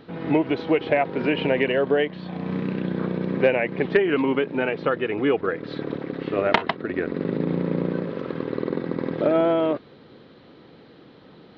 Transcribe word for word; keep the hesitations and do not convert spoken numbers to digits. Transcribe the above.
move the switch half position, I get air brakes. Then I continue to move it, and then I start getting wheel brakes. So that works pretty good. Uh,